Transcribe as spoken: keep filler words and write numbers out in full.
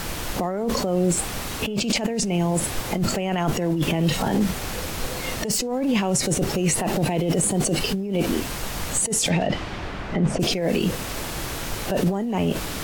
borrow clothes, paint each other's nails, and plan out their weekend fun. The sorority house was a place that provided a sense of community, sisterhood, and security. But one night,